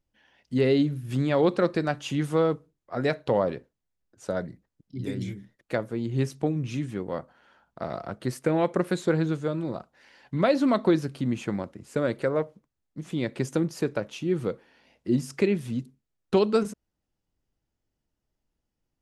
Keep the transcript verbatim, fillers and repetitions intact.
E aí vinha outra alternativa aleatória, sabe? E aí Entendi. ficava irrespondível a, a, a questão, a professora resolveu anular. Mas uma coisa que me chamou a atenção é que ela, enfim, a questão dissertativa, eu escrevi todas